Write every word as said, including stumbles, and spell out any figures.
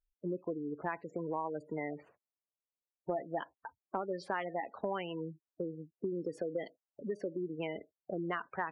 iniquity, practicing lawlessness. But the other side of that coin is being disobedient, disobedient and not practicing